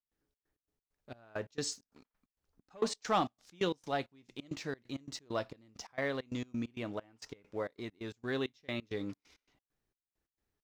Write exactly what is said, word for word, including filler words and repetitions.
uh, just post-Trump feels like we've entered into like an entirely new media landscape where it is really changing.